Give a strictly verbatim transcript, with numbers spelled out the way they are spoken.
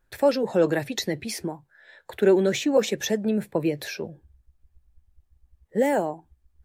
Tworzył holograficzne pismo, które unosiło się przed nim w powietrzu. Leo!